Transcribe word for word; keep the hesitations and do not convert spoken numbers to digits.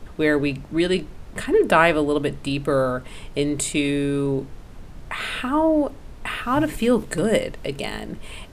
where we really kind of dive a little bit deeper into how how to feel good again.